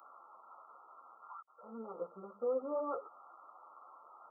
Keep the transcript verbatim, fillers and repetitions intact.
そうなんですね。そういう